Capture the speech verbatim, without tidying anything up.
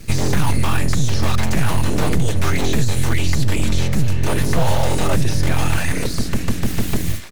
Sound minds struck down, rumble preaches free speech, but it's all a disguise.